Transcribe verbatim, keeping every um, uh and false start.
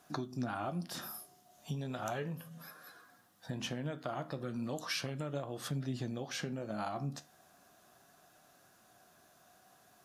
Guten Abend Ihnen allen. Es ist ein schöner Tag, aber ein noch schönerer, hoffentlich ein noch schönerer Abend.